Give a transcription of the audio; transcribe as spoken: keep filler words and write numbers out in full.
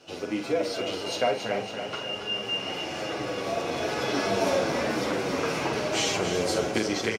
The B T S, which is the SkyTrain. It's a busy station.